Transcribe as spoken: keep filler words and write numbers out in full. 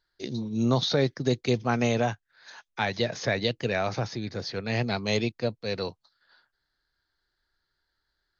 No sé de qué manera haya, se haya creado esas civilizaciones en América, pero